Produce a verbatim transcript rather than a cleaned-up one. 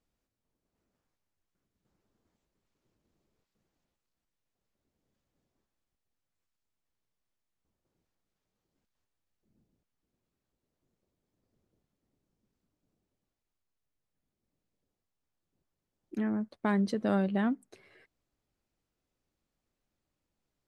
Evet, bence de öyle.